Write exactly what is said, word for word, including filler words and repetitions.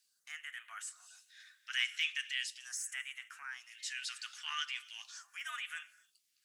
ended in Barcelona. But I think that there's been a steady decline in terms of the quality of ball. We don't even